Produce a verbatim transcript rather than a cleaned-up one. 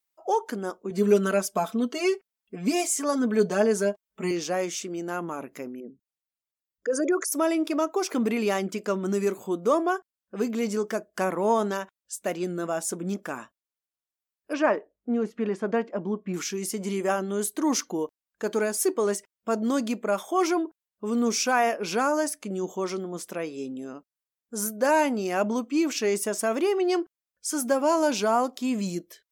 Окна, удивленно распахнутые, весело наблюдали за проезжающими иномарками. Козырек с маленьким окошком-бриллиантиком наверху дома выглядел как корона старинного особняка. Жаль, не успели содрать облупившуюся деревянную стружку, которая сыпалась под ноги прохожим, внушая жалость к неухоженному строению. Здание, облупившееся со временем, создавало жалкий вид.